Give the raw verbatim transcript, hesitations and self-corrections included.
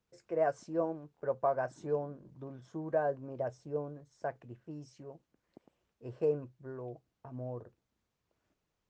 Es creación, propagación, dulzura, admiración, sacrificio, ejemplo, amor.